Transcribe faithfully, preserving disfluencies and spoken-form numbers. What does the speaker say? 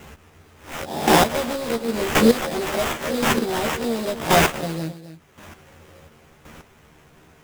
Weiterhin resultiert eine festgelegte Leistung in der Kreissäge.